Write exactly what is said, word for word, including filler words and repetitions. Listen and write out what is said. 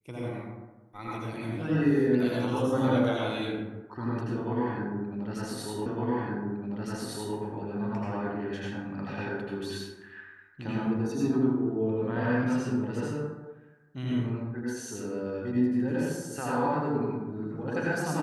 كده عندك يعني والله من أول مرة أرجع الأيام. كنت بروح المدرسة الصبح المدرسة الصبح وبعدين أطلع أجري عشان ألحق الدروس. كانوا المدرسين بيبقوا معايا في نفس المدرسة، إمم. المدرس بيدي درس ساعة واحدة وال وآخر حصة